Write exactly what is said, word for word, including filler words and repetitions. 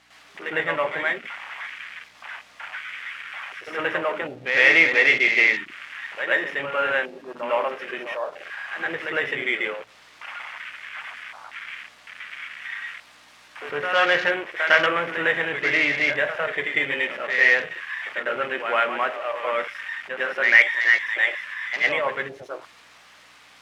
Installation document. Installation document very very detailed, very simple and with a lot of screenshots, and an installation video. So installation, standalone installation is pretty easy, just a fifty minutes affair. It doesn't require much effort, just a next, next, next. Any operating system